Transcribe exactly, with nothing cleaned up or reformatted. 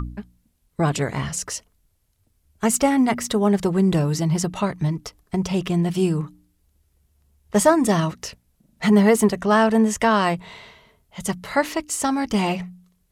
Roger asks. I stand next to one of the windows in his apartment and take in the view. The sun's out, and there isn't a cloud in the sky. It's a perfect summer day.